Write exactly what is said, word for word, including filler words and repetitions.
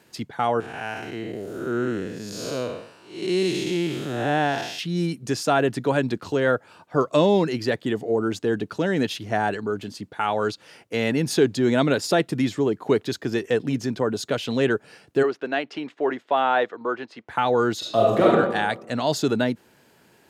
power. She decided to go ahead and declare her own executive orders there, declaring that she had emergency powers. And in so doing, and I'm going to cite to these really quick just because it, it leads into our discussion later, there was the nineteen forty-five Emergency Powers of Governor Act and also the nineteen